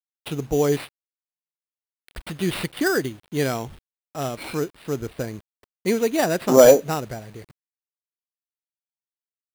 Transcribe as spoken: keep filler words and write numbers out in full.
to the boys to do security, you know, uh, for for the thing. And he was like, yeah, that's not, right. not a bad idea.